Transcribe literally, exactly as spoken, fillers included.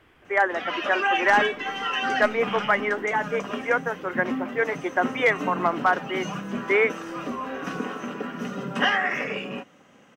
de la capital federal y también compañeros de A T E y de otras organizaciones que también forman parte de